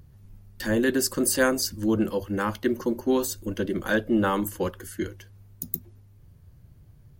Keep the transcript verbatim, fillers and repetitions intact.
Teile des Konzerns wurden auch nach dem Konkurs unter dem alten Namen fortgeführt.